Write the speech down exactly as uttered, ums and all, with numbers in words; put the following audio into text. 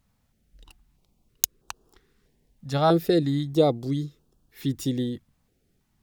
Jangafeli, jabui, fitili.